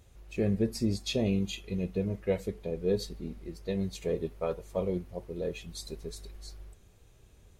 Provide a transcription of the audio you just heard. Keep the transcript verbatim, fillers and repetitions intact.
Janvitsi's change in a demographic diversity is demonstrated by the following population statistics.